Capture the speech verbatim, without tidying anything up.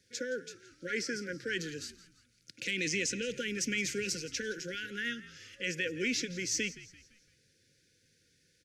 Church, racism and prejudice can't exist. Another thing this means for us as a church right now is that we should be seeking